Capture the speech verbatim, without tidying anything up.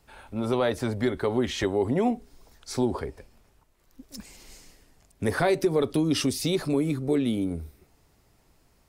Називається збірка «Вище вогню». Слухайте. Нехай ти вартуєш усіх моїх болінь.